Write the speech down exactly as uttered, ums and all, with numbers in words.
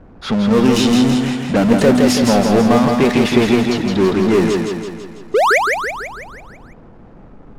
Son origine d'un établissement romain périphérique de Riez.